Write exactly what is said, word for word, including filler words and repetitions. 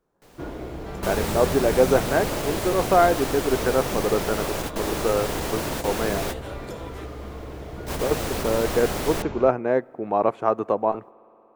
يعني بنقضي الاجازه هناك والدراسه عادي بندرس هنا في مدرسه، انا كنت في مدرسه مدرسه قوميه يعني. بس فكانت طفولتي كلها هناك ومعرفش حد طبعا.